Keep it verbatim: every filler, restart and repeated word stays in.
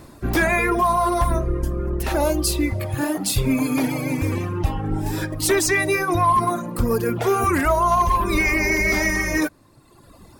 对我谈起感情，这些年我过得不容易。